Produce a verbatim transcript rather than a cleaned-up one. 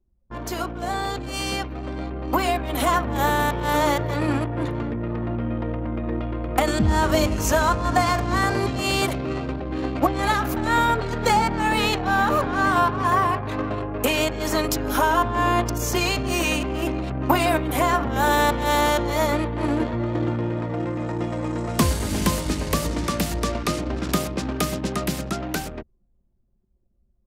To believe we're in heaven, and love is all that I need. When I found it there in your heart, it isn't too hard to see we're in heaven.